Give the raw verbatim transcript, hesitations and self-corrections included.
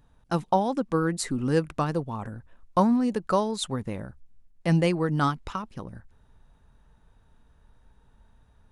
Of all the birds who lived by the water, only the gulls were there, and they were not popular.